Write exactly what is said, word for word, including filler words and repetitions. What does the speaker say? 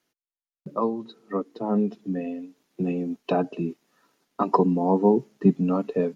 An old, rotund man named Dudley, Uncle Marvel did not have